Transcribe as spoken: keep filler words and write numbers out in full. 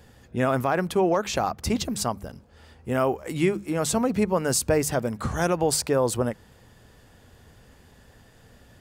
You know, invite them to a workshop. Teach them something. You know, you, you know, so many people in this space have incredible skills when it